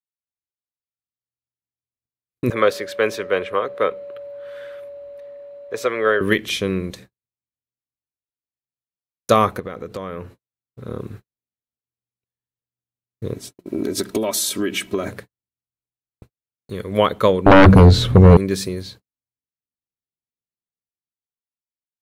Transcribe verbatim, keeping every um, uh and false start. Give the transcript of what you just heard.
the most expensive benchmark, but there's something very rich and dark about the dial. Um, it's, it's a gloss rich black. You know, white gold markers for the indices.